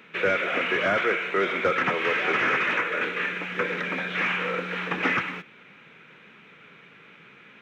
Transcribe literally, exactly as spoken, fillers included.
That the average person doesn't know what this is.